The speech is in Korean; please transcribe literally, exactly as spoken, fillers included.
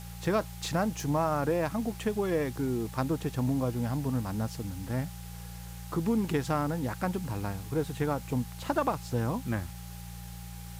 제가 지난 주말에 한국 최고의 그 반도체 전문가 중에 한 분을 만났었는데 그분 계산은 약간 좀 달라요. 그래서 제가 좀 찾아봤어요. 네.